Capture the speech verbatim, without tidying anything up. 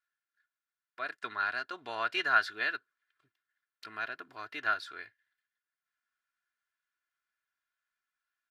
पर तुम्हारा तो बहुत ही धांसू है, तुम्हारा तो बहुत ही धांसू है।